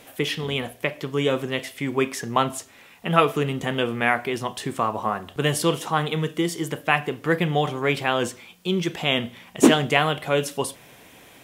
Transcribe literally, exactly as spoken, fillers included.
efficiently and effectively over the next few weeks and months, and hopefully Nintendo of America is not too far behind. But then sort of tying in with this is the fact that brick and mortar retailers in Japan are selling download codes for